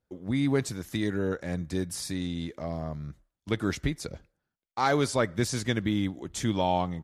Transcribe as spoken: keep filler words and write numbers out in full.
we went to the theater and did see um, Licorice Pizza. I was like, this is going to be too long.